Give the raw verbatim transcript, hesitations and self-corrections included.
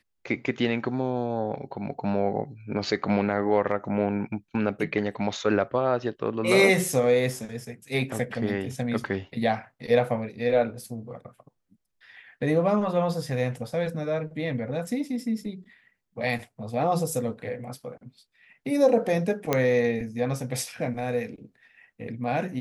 que, que tienen como, como, como, no sé, como una gorra, como un- una pequeña como solapa hacia todos los lados. Eso, eso, eso, Ok, exactamente, esa ok. misma. Ya, era favori- era su barra favorita. Le digo, vamos, vamos hacia adentro. ¿Sabes nadar bien, verdad? Sí, sí, sí, sí. Bueno, nos vamos a hacer lo que más podemos. Y de repente, pues ya nos empezó a ganar el, el mar